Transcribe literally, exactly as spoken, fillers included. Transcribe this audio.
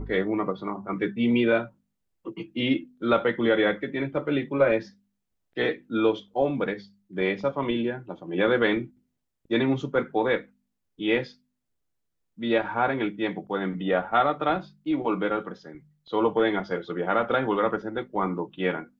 que es una persona bastante tímida. Y la peculiaridad que tiene esta película es que los hombres de esa familia, la familia de Ben, tienen un superpoder y es viajar en el tiempo. Pueden viajar atrás y volver al presente. Solo pueden hacer eso, viajar atrás y volver al presente cuando quieran.